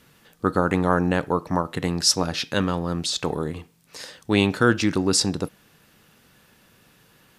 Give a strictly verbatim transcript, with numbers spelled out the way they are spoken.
regarding our network marketing slash M L M story. We encourage you to listen to the